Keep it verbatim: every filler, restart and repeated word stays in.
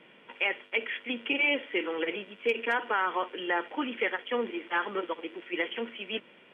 est expliquée, selon la D D T K, par la prolifération des armes dans les populations civiles.